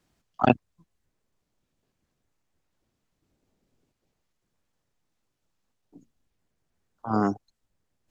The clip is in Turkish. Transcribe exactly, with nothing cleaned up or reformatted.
Ay- Ha.